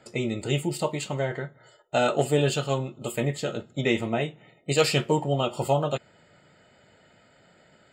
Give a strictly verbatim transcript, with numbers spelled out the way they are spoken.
één en drie voetstapjes gaan werken. Uh, of willen ze gewoon, dat vind ik zo, het idee van mij, is als je een Pokémon hebt gevangen, dat